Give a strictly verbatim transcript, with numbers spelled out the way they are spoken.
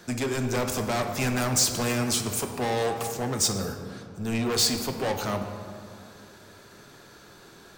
To get in depth about the announced plans for the Football Performance Center, the new U S C football comp